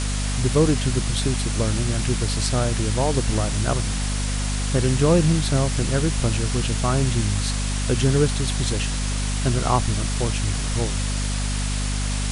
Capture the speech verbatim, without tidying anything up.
devoted to the pursuits of learning and to the society of all the polite and elegant, had enjoyed himself in every pleasure which a fine genius, a generous disposition, and an opulent fortune could afford.